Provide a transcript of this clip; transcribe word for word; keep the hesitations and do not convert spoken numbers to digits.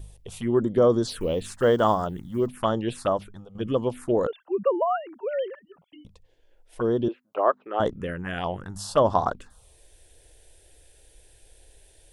If you were to go this way, straight on, you would find yourself in the middle of a forest with the lion glaring at your feet, for it is dark night there now, and so hot.